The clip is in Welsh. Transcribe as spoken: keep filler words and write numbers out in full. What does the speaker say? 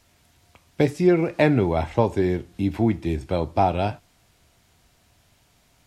Beth yw'r enw a rhoddir i fwydydd fel bara?